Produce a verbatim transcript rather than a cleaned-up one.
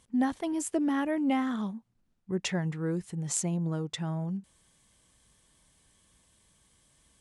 "Nothing is the matter now," returned Ruth in the same low tone.